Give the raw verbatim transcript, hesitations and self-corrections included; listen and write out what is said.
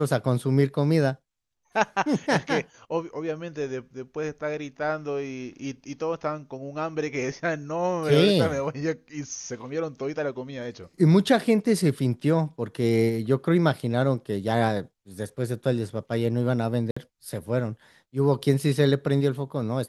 pues, a consumir comida. Es que ob- obviamente de- después de estar gritando y, y, y todos estaban con un hambre que decían, no, hombre, ahorita me Sí, voy a-". Y se comieron todita la comida, de hecho. y mucha gente se fintió porque yo creo imaginaron que ya pues, después de todo el despapá ya no iban a vender, se fueron. Y hubo quien sí se le prendió el foco, no,